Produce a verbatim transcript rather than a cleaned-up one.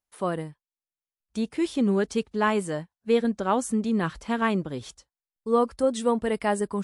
fora. Die Küche nur tickt leise, während draußen die Nacht hereinbricht. Logo todos vão para casa com